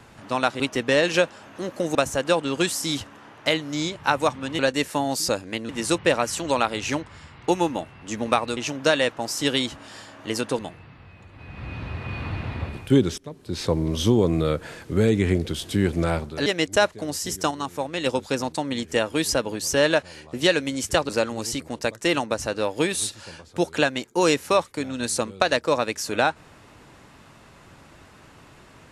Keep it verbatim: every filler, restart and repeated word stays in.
Dans la réalité belge, on convoque l'ambassadeur de Russie. Elle nie avoir mené de la défense, mais nous des opérations dans la région au moment du bombardement de la région d'Alep en Syrie. Les autonomans. La deuxième étape consiste à en informer les représentants militaires russes à Bruxelles via le ministère. Nous allons aussi contacter l'ambassadeur russe pour clamer haut et fort que nous ne sommes pas d'accord avec cela.